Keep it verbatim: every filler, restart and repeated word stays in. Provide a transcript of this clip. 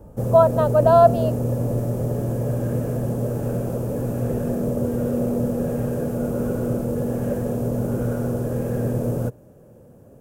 กดหนักกว่าเดิมอีก